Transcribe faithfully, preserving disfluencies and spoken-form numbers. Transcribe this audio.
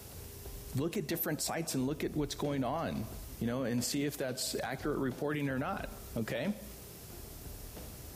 look at different sites and look at what's going on, you know, and see if that's accurate reporting or not, okay?